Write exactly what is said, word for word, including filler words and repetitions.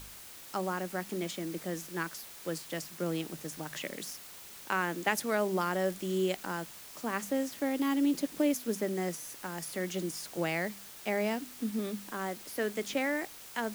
a lot of recognition because Knox was just brilliant with his lectures. Um, that's where a lot of the uh, classes for anatomy took place, was in this uh, Surgeon Square area. Mm-hmm. uh, so the chair of